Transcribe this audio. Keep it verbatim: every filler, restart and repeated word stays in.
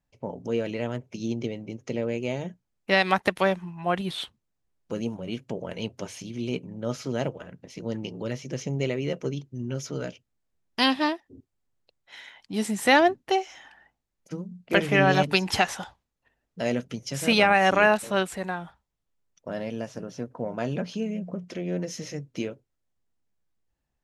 Es como, voy a valer a mantequilla independiente de la weá que haga. Y además te puedes morir. Podéis morir, pues, weón. Es imposible no sudar, weón. Así como en ninguna situación de la vida podéis no sudar. Ujú. Yo sinceramente ¿Tú qué prefiero a los harías? pinchazos. La de los pinchazos, Silla bueno, de sí, ruedas solucionado. bueno, es la solución como más lógica que encuentro yo en ese sentido.